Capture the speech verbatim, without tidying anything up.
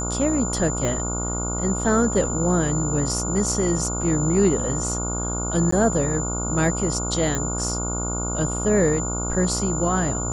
Carrie took it and found that one was Missus Bermuda's, another Marcus Jenks, a third Percy Weil.